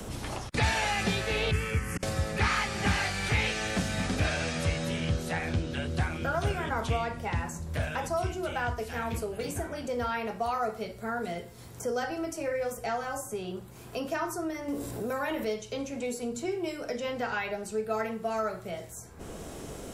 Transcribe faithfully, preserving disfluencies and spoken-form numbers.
Earlier in our broadcast, I told you about the council recently denying a borrow pit permit to Levy Materials, L L C, and Councilman Marinovich introducing two new agenda items regarding borrow pits.